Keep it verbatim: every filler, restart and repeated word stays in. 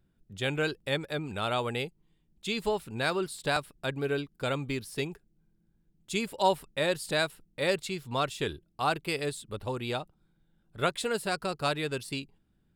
general MM Naravane, chief of naval staff admiral Karambir Singh, chief of air staff air chief marshal RKS Bhadauria, రక్షణ శాఖ కార్యదర్శి